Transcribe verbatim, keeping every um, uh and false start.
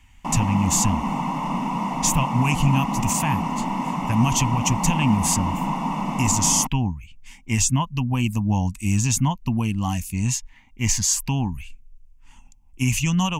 telling yourself. Start waking up to the fact that much of what you're telling yourself is a story. It's not the way the world is. It's not the way life is. It's a story. If you're not